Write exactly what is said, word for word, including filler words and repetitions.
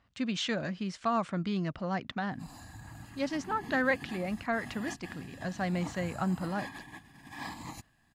To be sure, he's far from being a polite man, yet is not directly and characteristically, as I may say, unpolite.